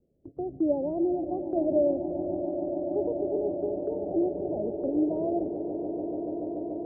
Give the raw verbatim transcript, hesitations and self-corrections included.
Estos ciudadanos sobre